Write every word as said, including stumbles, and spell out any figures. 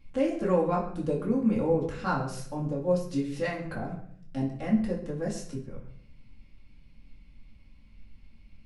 They drove up to the gloomy old house on the Wozdjivshenka and entered the vestibule.